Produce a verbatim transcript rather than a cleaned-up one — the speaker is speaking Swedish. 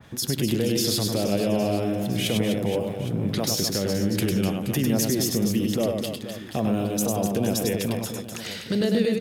så mycket glaze och sånt där. Jag kör mer på de klassiska kryddorna. Timjanskvist och vitlök använder jag nästan alltid när jag steker något. Men när du